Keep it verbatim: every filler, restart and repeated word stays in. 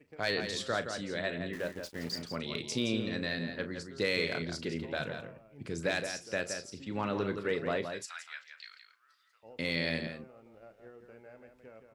I described to you, I had a near-death experience in twenty eighteen, and then every day I'm just getting better, because that's that's if you want to live a great life, that's how you have to do it. And